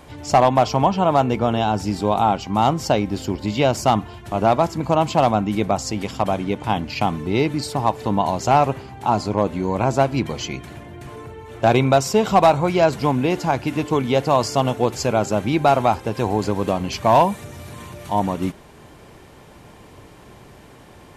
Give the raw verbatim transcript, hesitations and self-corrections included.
سلام بر شما شنوندگان عزیز و ارجمند، سعید سورتیجی هستم و دعوت میکنم شنونده بسته خبری پنج شنبه بیست و هفتم آذر از رادیو رضوی باشید. در این بسته خبرهایی از جمله تأکید تولیت آستان قدس رضوی بر وحدت حوزه و دانشگاه، آمادگی